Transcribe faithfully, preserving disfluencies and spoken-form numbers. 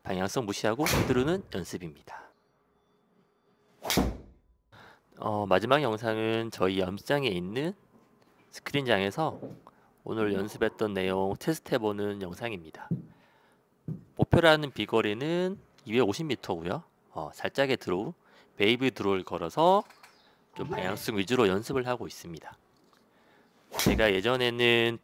방향성 무시하고 들어오는 연습입니다. 어, 마지막 영상은 저희 연습장에 있는 스크린장에서 오늘 연습했던 내용 테스트해보는 영상입니다. 목표라는 비거리는 이백오십 미터고요. 어, 살짝의 드로우, 베이비 드로우를 걸어서 좀 방향성 위주로 연습을 하고 있습니다. 제가 예전에는